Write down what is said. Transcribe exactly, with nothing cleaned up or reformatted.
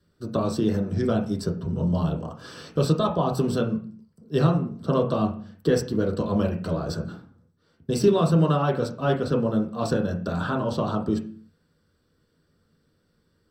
tota, siihen hyvän itsetunnon maailmaan. Jos sä tapaat semmoisen ihan sanotaan keskiverto-amerikkalaisen, niin silloin on semmoinen aika, aika semmoinen asenne, että hän osaa, hän pystyy